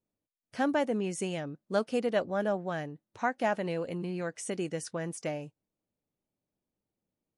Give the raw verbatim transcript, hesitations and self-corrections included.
Come by the museum, located at one oh one Park Avenue in New York City this Wednesday.